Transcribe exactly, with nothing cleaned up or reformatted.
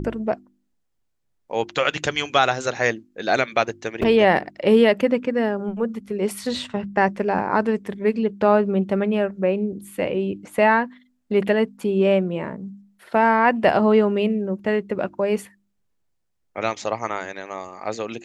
افترض بقى. هو بتقعدي كام يوم بقى على هذا الحال، الألم بعد التمرين ده؟ هي هي كده كده مدة الاستشفاء بتاعت الع- عضلة الرجل بتقعد من ثمانية وأربعين ساعة ساعة لثلاث أيام يعني. فعدى اهو يومين وابتدت تبقى كويسة. لا بصراحة أنا يعني أنا عايز أقول